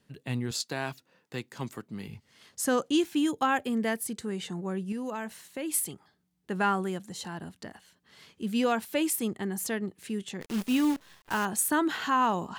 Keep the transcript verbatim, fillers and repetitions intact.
and your staff, they comfort me. So if you are in that situation where you are facing the valley of the shadow of death, if you are facing an uncertain future, if you uh, somehow